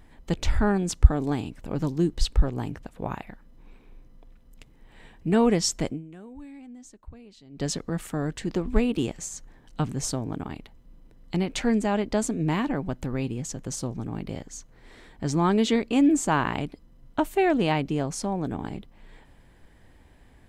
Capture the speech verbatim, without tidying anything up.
the turns per length or the loops per length of wire. Notice that nowhere in this equation does it refer to the radius of the solenoid. And it turns out it doesn't matter what the radius of the solenoid is. As long as you're inside a fairly ideal solenoid,